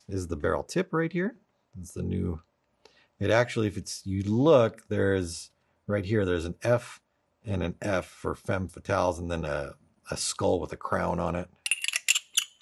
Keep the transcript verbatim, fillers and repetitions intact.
is the barrel tip right here. It's the new, it actually, if it's, you look, there's right here, there's an F and an F for femme fatales, and then a, a skull with a crown on it.